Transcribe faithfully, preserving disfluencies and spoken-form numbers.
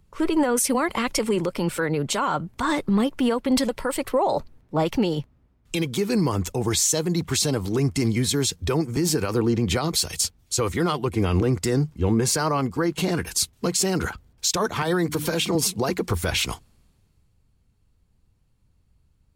including those who aren't actively looking for a new job, but might be open to the perfect role, like me. In a given month, over seventy percent of LinkedIn users don't visit other leading job sites. So if you're not looking on LinkedIn, you'll miss out on great candidates, like Sandra. Start hiring professionals like a professional.